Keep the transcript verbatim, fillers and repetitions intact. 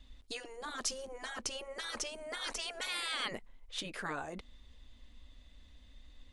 "You naughty, naughty, naughty, naughty man!" she cried.